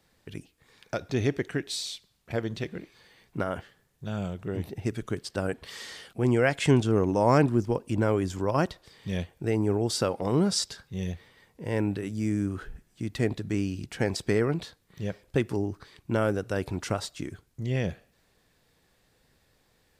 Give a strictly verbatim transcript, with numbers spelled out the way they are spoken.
Uh, do hypocrites have integrity? No. No, I agree. Hypocrites don't. When your actions are aligned with what you know is right, yeah. then you're also honest. Yeah. And you you tend to be transparent. Yep. People know that they can trust you. Yeah.